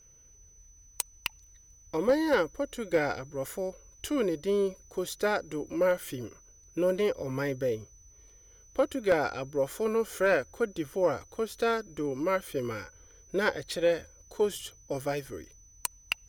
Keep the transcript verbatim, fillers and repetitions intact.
Ɔman a Portugal aborɔfo too ne din Costa do Marfim no ne ɔman bɛn. Portugal aborɔfo no frɛ Cote d'Ivoire Costa do Marfim a na ɛkyerɛ Coast of Ivory.